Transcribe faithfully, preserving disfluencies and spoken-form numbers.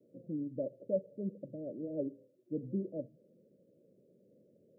that questions about life would be of